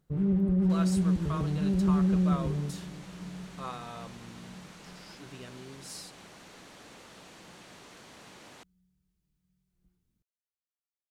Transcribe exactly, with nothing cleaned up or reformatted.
Plus, we're probably going to talk about um, the Emmys.